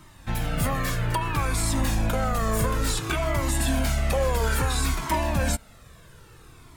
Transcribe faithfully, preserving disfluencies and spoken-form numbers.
From boys to girls, from girls to boys, from boys.